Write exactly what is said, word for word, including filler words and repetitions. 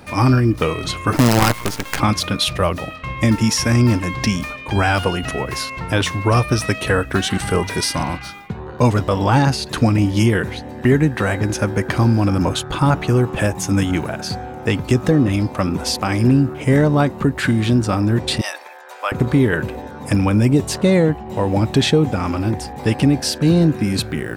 honoring those for whom life was a constant struggle, and he sang in a deep, gravelly voice, as rough as the characters who filled his songs. Over the last twenty years, bearded dragons have become one of the most popular pets in the U S. They get their name from the spiny, hair-like protrusions on their chin, like a beard, and when they get scared or want to show dominance, they can expand these beards